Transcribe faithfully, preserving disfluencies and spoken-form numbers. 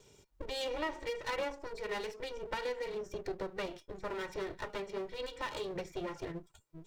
Divide las tres áreas funcionales principales del Instituto Beck: información, atención clínica e investigación.